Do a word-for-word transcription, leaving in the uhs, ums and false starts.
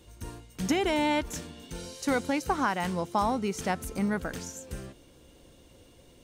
Did it! To replace the hot end, we'll follow these steps in reverse.